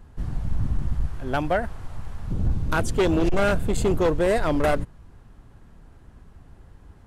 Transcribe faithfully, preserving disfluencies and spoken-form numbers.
number আজকে Munna fishing করবে আমরা